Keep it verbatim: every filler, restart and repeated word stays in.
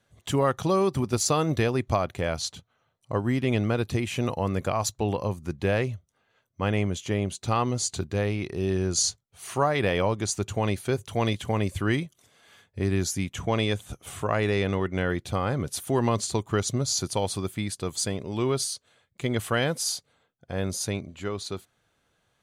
To our Clothed with the Sun daily podcast, our reading and meditation on the Gospel of the day. My name is James Thomas. Today is Friday, August the twenty-fifth, twenty twenty-three. It is the twentieth Friday in Ordinary Time. It's four months till Christmas. It's also the feast of Saint Louis, King of France, and Saint Joseph.